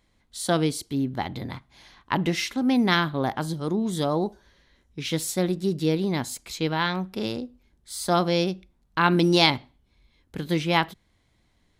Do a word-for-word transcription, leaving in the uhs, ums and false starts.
co vyspívat dne. A došlo mi náhle a s hrůzou, že se lidi dělí na skřivánky, sovy a mě, protože já to